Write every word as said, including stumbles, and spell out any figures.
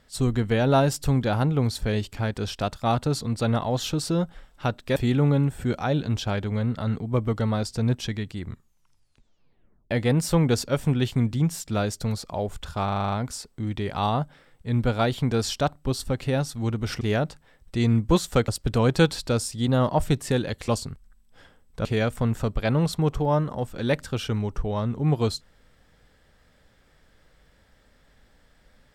Zur Gewährleistung der Handlungsfähigkeit des Stadtrates und seiner Ausschüsse hat Gepp Empfehlungen für Eilentscheidungen an Oberbürgermeister Nitsche gegeben. Ergänzung des öffentlichen Dienstleistungsauftrags Ö D A in Bereichen des Stadtbusverkehrs wurde beschlossen. Den Busverkehr das bedeutet, dass jener offiziell erschlossen. Der Verkehr von Verbrennungsmotoren auf elektrische Motoren umrüstet.